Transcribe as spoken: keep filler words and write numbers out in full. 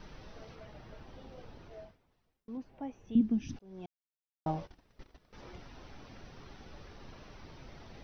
Ну, спасибо, что не отдал.